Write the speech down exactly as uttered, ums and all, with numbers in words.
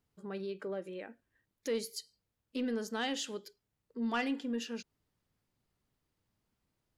в моей голове. То есть, именно, знаешь, вот маленькими шажками.